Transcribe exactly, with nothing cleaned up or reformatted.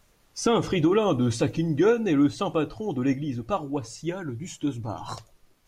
Saint Fridolin de Säckingen est le saint patron de l'église paroissiale d'Üstesbach.